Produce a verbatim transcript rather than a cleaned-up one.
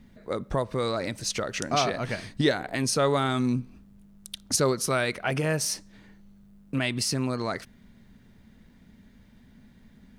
proper like infrastructure and oh, shit. Okay. Yeah, and so um, so it's like I guess maybe similar to like